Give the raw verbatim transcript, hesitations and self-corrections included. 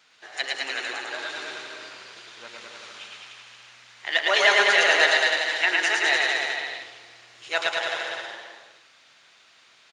وإذا كنت كان سمع يقف